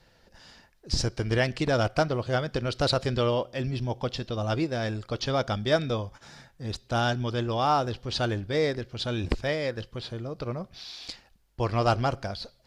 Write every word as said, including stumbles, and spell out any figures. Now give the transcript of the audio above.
Se tendrían que ir adaptando, lógicamente. No estás haciendo el mismo coche toda la vida, el coche va cambiando. Está el modelo A, después sale el B, después sale el C, después el otro, ¿no? Por no dar marcas.